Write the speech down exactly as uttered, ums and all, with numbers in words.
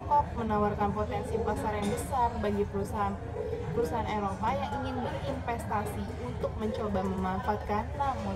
Tiongkok menawarkan potensi pasar yang besar bagi perusahaan perusahaan Eropa yang ingin berinvestasi untuk mencoba memanfaatkan namun